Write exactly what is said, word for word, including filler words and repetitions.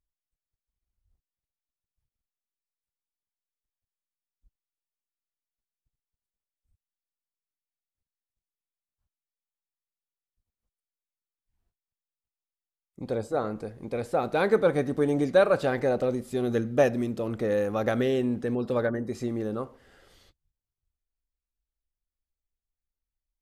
Interessante, interessante, anche perché tipo in Inghilterra c'è anche la tradizione del badminton che è vagamente, molto vagamente simile, no?